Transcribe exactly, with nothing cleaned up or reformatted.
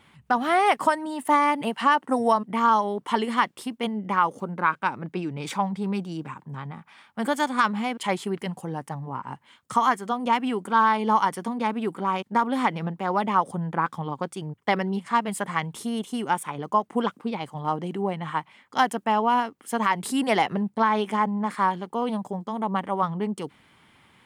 แต่ว่าคนมีแฟนในภาพรวมดาวพฤหัสที่เป็นดาวคนรักอะมันไปอยู่ในช่องที่ไม่ดีแบบนั้นน่ะมันก็จะทำให้ใช้ชีวิตกันคนละจังหวะเขาอาจจะต้องย้ายไปอยู่ไกลเราอาจจะต้องย้ายไปอยู่ไกลดาวพฤหัสเนี่ยมันแปลว่าดาวคนรักของเราก็จริงแต่มันมีค่าเป็นสถานที่ที่อยู่อาศัยแล้วก็ผู้หลักผู้ใหญ่ของเราได้ด้วยนะคะก็อาจจะแปลว่าสถานที่เนี่ยแหละมันไกลกันนะคะแล้วก็ยังคงต้องระมัดระวังเรื่องเกี่ยว